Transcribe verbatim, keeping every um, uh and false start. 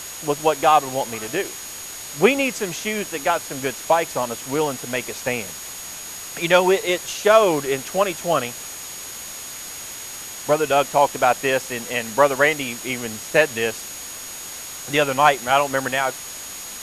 with what God would want me to do. We need some shoes that got some good spikes on us, willing to make a stand. You know, it, it showed in twenty twenty. Brother Doug talked about this, and, and Brother Randy even said this the other night, and I don't remember now